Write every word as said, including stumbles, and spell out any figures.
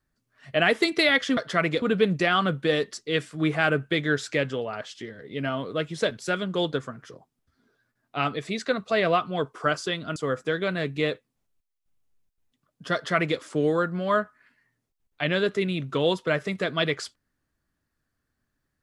And I think they actually try to get, would have been down a bit if we had a bigger schedule last year. You know, like you said, seven goal differential. Um, if he's going to play a lot more pressing, or if they're going to get, try, try to get forward more, I know that they need goals, but I think that might explain